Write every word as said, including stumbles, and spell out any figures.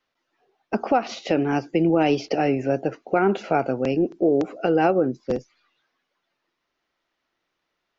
A question has been raised over the grandfathering of allowances.